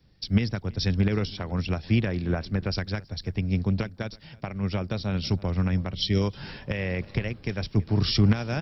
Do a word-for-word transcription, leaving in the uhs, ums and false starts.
més de quatre-cents mil euros segons la fira i les metres exactes que tinguin contractats, per nosaltres ens suposa una inversió, eh, crec que desproporcionada